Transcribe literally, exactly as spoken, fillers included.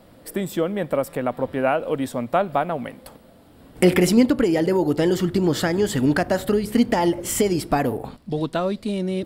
extinción, mientras que la propiedad horizontal va en aumento. El crecimiento predial de Bogotá en los últimos años, según Catastro Distrital, se disparó. Bogotá hoy tiene